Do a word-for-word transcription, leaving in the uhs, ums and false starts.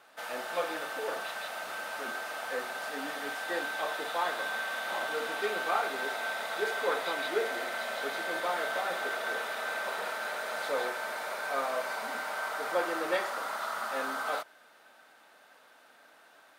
and plug in a quarter. And so you can extend up to five of them. Oh. The, the thing about it is, this cord comes with you, but you can buy a five foot cord. Okay. So uh, you plug in the next one and up.